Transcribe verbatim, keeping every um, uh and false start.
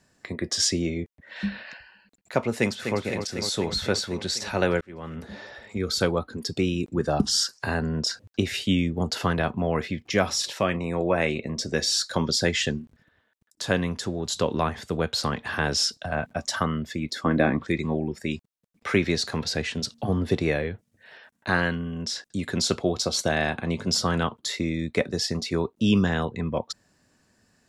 and good to see you. A couple of things before I get into the source. First of all, just hello everyone. You're so welcome to be with us. And if you want to find out more, if you're just finding your way into this conversation, turning towards .life, the website has uh, a ton for you to find out, including all of the previous conversations on video. And you can support us there, and you can sign up to get this into your email inbox